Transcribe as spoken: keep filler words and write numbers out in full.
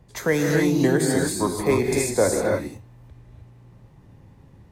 Trainee nurses were paid to study.